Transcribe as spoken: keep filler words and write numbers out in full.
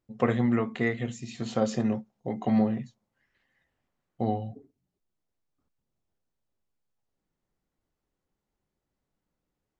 Por ejemplo, ¿qué ejercicios hacen o, o cómo es? O,